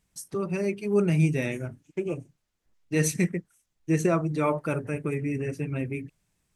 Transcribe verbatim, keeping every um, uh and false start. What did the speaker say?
तो है कि वो नहीं जाएगा, ठीक है। जैसे जैसे अब जॉब करता है कोई भी, जैसे मैं भी